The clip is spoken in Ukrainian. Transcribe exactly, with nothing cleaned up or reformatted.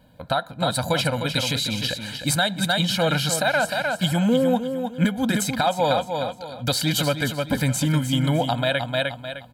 Так, ну, захоче так, робити щось інше. інше. І знайдуть і іншого режисера, режисера, і йому, йому не буде не цікаво, цікаво досліджувати, досліджувати потенційну війну Америки. Америк.